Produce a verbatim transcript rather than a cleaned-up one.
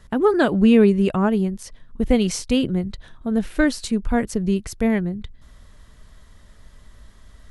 I will not weary the audience with any statement on the first two parts of the experiment.